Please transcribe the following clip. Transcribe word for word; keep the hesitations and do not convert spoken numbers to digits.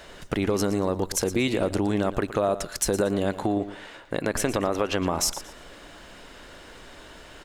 prirodzený, lebo chce byť, a druhý napríklad chce dať nejakú, nechcem to nazvať, že masku.